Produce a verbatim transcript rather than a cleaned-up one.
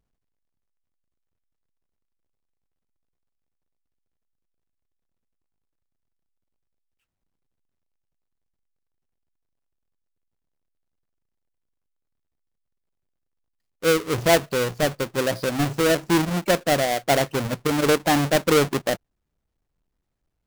Eh, exacto, exacto, que la zona sea sísmica para, para que no genere tanta preocupación.